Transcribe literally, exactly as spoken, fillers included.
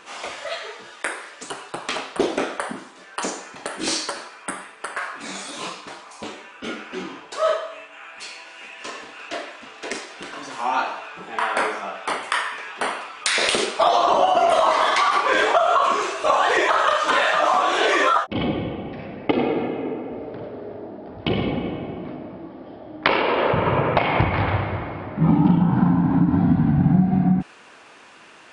Hot. I know, it was hot.